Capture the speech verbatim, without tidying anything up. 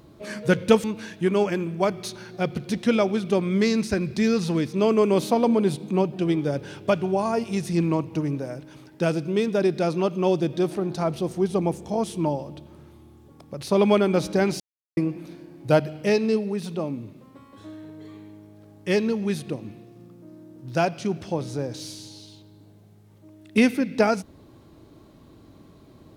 The devil, you know, and what a particular wisdom means and deals with. No, no, no, Solomon is not doing that. But why is he not doing that? Does it mean that he does not know the different types of wisdom? Of course not. But Solomon understands that any wisdom, any wisdom that you possess, if it does